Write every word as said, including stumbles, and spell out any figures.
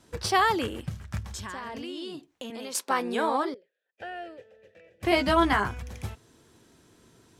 Charlie. Charlie, en español. Perdona.